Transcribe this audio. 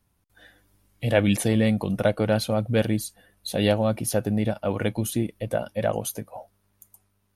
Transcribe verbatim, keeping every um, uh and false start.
Erabiltzaileen kontrako erasoak, berriz, zailagoak izaten dira aurreikusi eta eragozteko.